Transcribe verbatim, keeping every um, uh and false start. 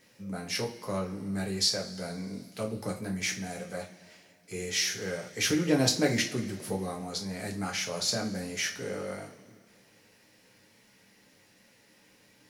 sokkal merészebben, tabukat nem ismerve, és, és hogy ugyanezt meg is tudjuk fogalmazni egymással szemben is.